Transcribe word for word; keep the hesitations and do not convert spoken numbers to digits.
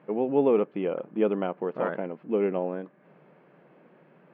We'll we'll load up the uh, the other map where it's all, all right. kind of loaded all in.